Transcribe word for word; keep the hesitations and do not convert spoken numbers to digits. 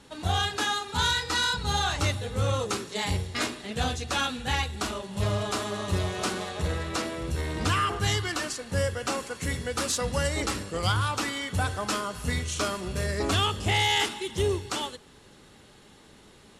More, no more, no more. Hit the road, Jack, and don't you come back no more. Now, baby, listen, baby, don't you treat me this way, 'cause I'll be back on my feet someday. Don't care if you do, call it.